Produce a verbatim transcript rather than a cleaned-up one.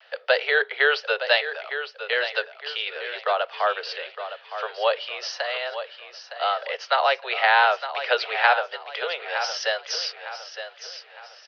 But here, here's the but thing, here, though. Here's the, here's the thing, key, though. though. You brought up harvesting. Brought up harvesting. From what he's saying, what he's saying um, it's not like we have, because we haven't been doing this since...